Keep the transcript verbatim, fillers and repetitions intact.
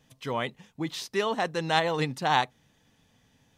joint, which still had the nail intact.